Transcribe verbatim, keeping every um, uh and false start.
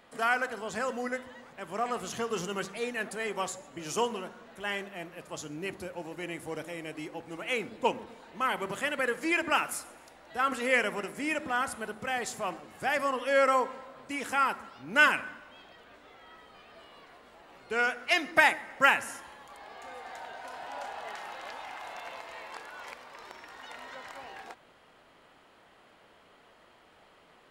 Duidelijk, het was heel moeilijk. En vooral het verschil tussen nummers één en twee was bijzonder klein. En het was een nipte overwinning voor degene die op nummer één komt. Maar we beginnen bij de vierde plaats. Dames en heren, voor de vierde plaats met een prijs van vijfhonderd euro. Die gaat naar de Impact Press.